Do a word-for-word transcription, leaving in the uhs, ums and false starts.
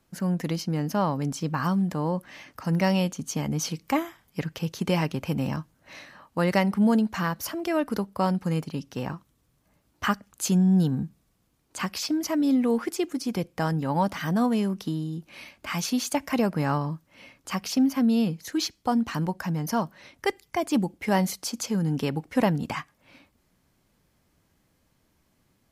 방송 들으시면서 왠지 마음도 건강해지지 않으실까? 이렇게 기대하게 되네요. 월간 굿모닝 팝 삼 개월 구독권 보내드릴게요. 박진님, 작심삼일로 흐지부지 됐던 영어 단어 외우기 다시 시작하려고요. 작심삼일 수십 번 반복하면서 끝까지 목표한 수치 채우는 게 목표랍니다.